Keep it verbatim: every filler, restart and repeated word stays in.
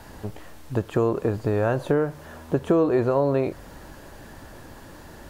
The tool is the answer. The tool is only